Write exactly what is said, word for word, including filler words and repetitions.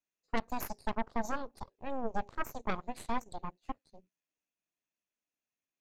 pointer ce qui représente une des principales richesses de la Turquie.